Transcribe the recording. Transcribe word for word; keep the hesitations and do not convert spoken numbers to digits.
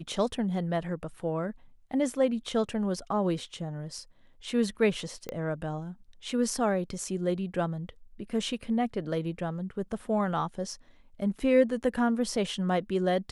Chiltern had met her before, and as Lady Chiltern was always generous, she was gracious to Arabella. She was sorry to see Lady Drummond, because she connected Lady Drummond with the Foreign Office, and feared that the conversation might be led